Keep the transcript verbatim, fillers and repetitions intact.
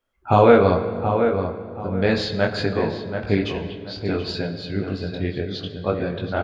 However, however, the Miss Mexico pageant still sends representatives to other international